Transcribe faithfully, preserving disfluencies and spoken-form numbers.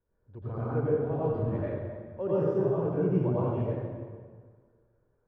دکان میں بہت دھوپ ہے اور اس سے بہت جلدی وہ آتی ہے۔